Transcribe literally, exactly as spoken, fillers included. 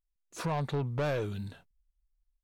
frontal bone.